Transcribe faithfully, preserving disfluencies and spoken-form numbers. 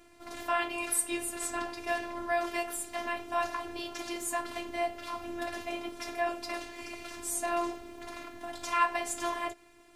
Finding excuses not to go to aerobics, and I thought I need to do something that I'll be motivated to go to. So, what tab I still had